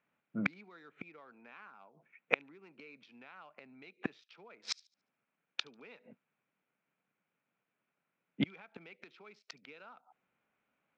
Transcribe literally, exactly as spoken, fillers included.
Be where your feet are now and really engage now and make this choice to win. You have to make the choice to get up.